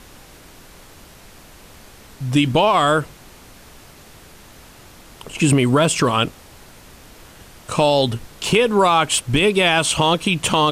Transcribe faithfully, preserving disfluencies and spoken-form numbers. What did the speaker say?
the bar, excuse me, restaurant called Kid Rock's Big Ass Honky Tonk